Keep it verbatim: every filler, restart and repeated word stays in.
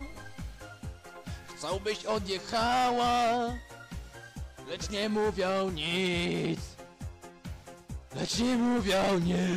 Chcą, byś odjechała, lecz nie mówią nic. Lecz nie mówią nic.